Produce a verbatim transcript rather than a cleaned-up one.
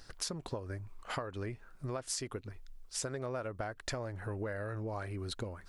Some clothing, hardly, and left secretly, sending a letter back telling her where and why he was going.